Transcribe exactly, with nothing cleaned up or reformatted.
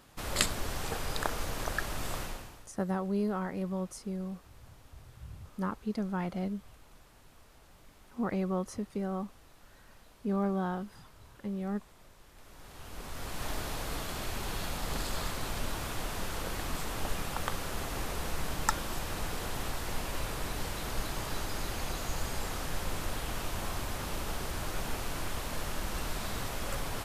so that we are able to not be divided. We're able to feel your love and your